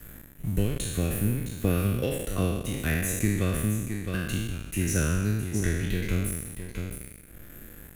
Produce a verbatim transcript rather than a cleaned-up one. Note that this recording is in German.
Bordwaffen waren oft auch die einzigen Waffen, die Partisanen oder Widerstand